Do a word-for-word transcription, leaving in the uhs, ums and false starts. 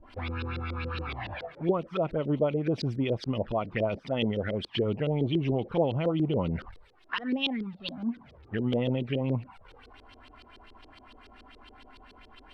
What's up, everybody? This is the S M L Podcast. I'm your host, Joe. Joining as usual, Cole. How are you doing? I'm managing. You're managing?